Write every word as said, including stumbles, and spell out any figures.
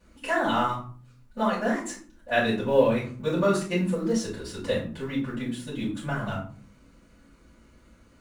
Car, like that, added the boy, with a most infelicitous attempt to reproduce the Duke's manner.